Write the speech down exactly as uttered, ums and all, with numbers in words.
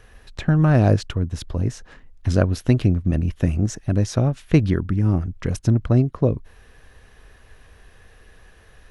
turned my eyes toward this place, as I was thinking of many things, and I saw a figure beyond, dressed in a plain cloak.